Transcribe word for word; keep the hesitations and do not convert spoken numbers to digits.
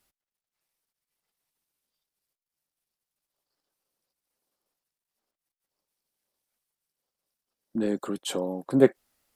네, 그렇죠. 근데